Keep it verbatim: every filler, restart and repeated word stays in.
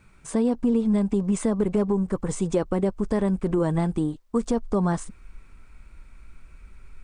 Saya pilih nanti bisa bergabung ke Persija pada putaran kedua nanti, ucap Thomas.